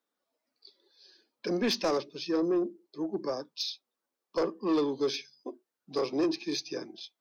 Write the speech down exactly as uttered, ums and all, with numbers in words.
També estava especialment preocupats per l'educació dels nens cristians.